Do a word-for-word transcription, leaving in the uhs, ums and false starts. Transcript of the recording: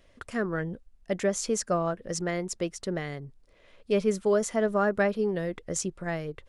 Cameron addressed his God as man speaks to man, yet his voice had a vibrating note as he prayed,